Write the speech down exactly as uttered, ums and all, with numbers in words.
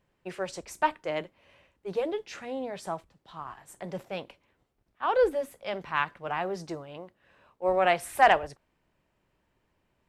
you first expected, begin to train yourself to pause and to think, how does this impact what I was doing or what I said I was doing?